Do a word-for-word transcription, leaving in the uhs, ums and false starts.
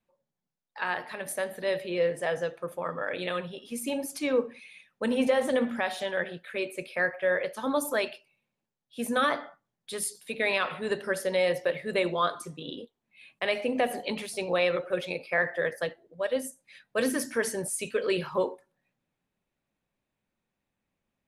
uh, kind of sensitive he is as a performer, you know, and he, he seems to, when he does an impression or he creates a character, it's almost like he's not just figuring out who the person is, but who they want to be. And I think that's an interesting way of approaching a character. It's like, what is, what does this person secretly hope